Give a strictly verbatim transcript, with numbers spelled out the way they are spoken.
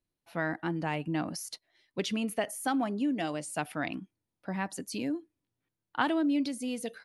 suffer undiagnosed, which means that someone you know is suffering. Perhaps it's you? Autoimmune disease occurs